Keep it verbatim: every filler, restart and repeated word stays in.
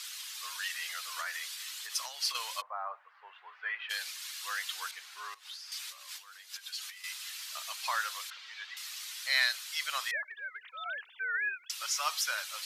the reading or the writing. It's also about the socialization, learning to work in groups, uh, learning to just be a, a part of a community. And even on the academic side, there is a subset of